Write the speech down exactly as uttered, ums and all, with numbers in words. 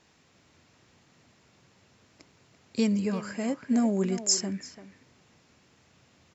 in your head на улице